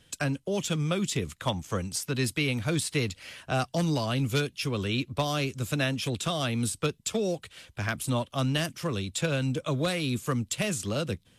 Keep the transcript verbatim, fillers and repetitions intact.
An automotive conference that is being hosted uh, online virtually by the Financial Times, but talk, perhaps not unnaturally, turned away from Tesla, the